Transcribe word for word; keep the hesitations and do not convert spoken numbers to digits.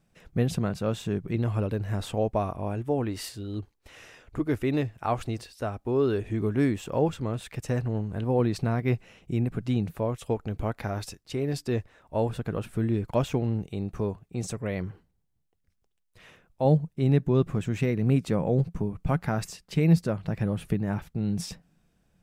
men som altså også indeholder den her sårbare og alvorlige side. Du kan finde afsnit, der er både hygger løs og som også kan tage nogle alvorlige snakke inde på din foretrukne podcast tjeneste, og så kan du også følge Gråzonen inde på Instagram. Og inde både på sociale medier og på podcast tjenester, der kan du også finde aftenens